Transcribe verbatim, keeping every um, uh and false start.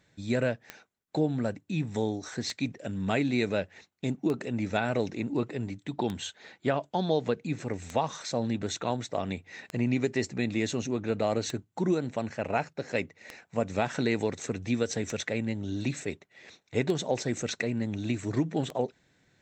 Here, kom laat U wil geskied in my lewe en ook in die wêreld en ook in die toekoms. Ja, almal wat U verwag sal nie beskaam staan nie. In die Nuwe Testament lees ons ook dat daar is 'n kroon van geregtigheid wat weggelê word vir die wat sy verskyning liefhet. Het ons al sy verskyning lief? Roep ons al